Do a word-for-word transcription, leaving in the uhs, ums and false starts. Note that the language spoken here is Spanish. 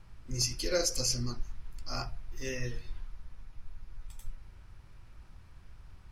Ni siquiera esta semana. Ah, eh...